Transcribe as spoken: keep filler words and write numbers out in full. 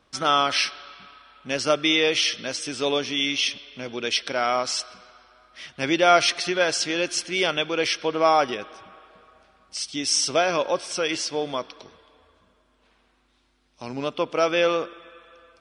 znáš, nezabiješ, nezcizoložíš, nebudeš krást, nevydáš křivé svědectví a nebudeš podvádět. Cti svého otce i svou matku. A on mu na to pravil,